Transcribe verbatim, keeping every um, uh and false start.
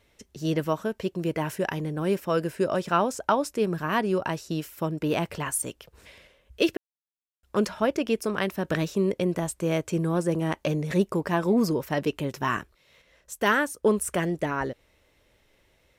Jede Woche picken wir dafür eine neue Folge für euch raus aus dem Radioarchiv von B R Klassik. Ich bin und heute geht es um ein Verbrechen, in das der Tenorsänger Enrico Caruso verwickelt war. Stars und Skandale.